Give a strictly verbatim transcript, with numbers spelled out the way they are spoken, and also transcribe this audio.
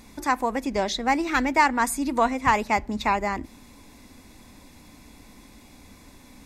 متفاوتی داشت، ولی همه در مسیری واحد حرکت می‌کردند.